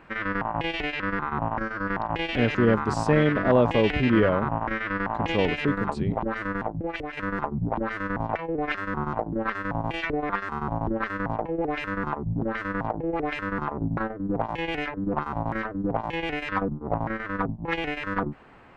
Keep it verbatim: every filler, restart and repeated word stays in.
And if we have the same L F O P D O, control the frequency,